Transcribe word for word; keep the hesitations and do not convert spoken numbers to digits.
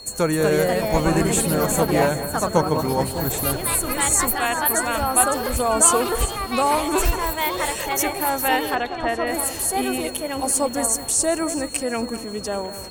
Historię opowiedzieliśmy o sobie, spoko było, myślę. Super, super, poznałam bardzo dużo osób. No, ciekawe charaktery i osoby z przeróżnych kierunków i wydziałów.